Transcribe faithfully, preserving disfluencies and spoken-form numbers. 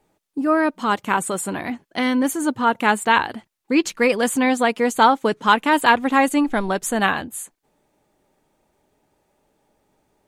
You're a podcast listener, and this is a podcast ad. Reach great listeners like yourself with podcast advertising from Libsyn Ads.